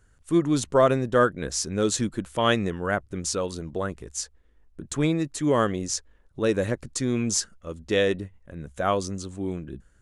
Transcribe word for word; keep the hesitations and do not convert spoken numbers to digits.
Food was brought in the darkness, and those who could find them wrapped themselves in blankets. Between the two armies lay the hecatombs of dead and the thousands of wounded.